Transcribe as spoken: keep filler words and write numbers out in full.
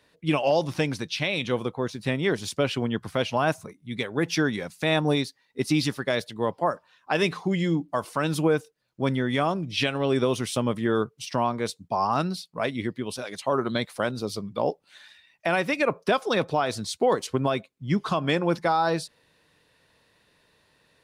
you know, all the things that change over the course of ten years, especially when you're a professional athlete. You get richer, you have families. It's easy for guys to grow apart. I think who you are friends with when you're young, generally those are some of your strongest bonds, right? You hear people say like it's harder to make friends as an adult. And I think it definitely applies in sports when like you come in with guys